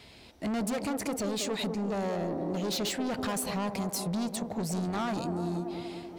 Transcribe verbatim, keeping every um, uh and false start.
نادية كانت كتعيش واحد العيشه شويه قاصحه، كانت في بيت وكوزينه، يعني